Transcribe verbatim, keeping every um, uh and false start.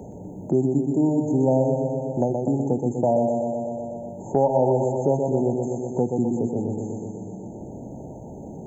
twenty-two July nineteen thirty-five, four hours twelve minutes thirteen seconds.